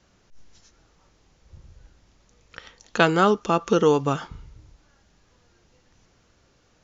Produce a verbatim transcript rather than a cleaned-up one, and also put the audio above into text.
канал папы роба